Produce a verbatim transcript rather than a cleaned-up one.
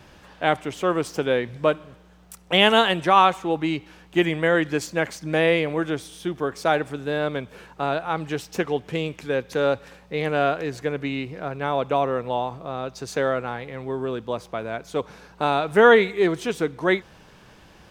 after service today. But Anna and Josh will be getting married this next May, and we're just super excited for them. And uh, I'm just tickled pink that uh, Anna is going to be uh, now a daughter-in-law uh, to Sarah and I, and we're really blessed by that. So uh, very, it was just a great